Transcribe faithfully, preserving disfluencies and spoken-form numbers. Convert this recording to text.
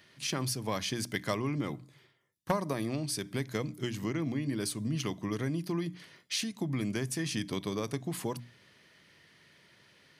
și am să vă așez pe calul meu." Pardaillon se plecă, își vârâ mâinile sub mijlocul rănitului și cu blândețe și totodată cu forță